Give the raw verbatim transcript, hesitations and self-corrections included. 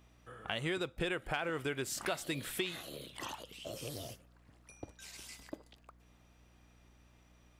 I hear the pitter-patter of their disgusting feet.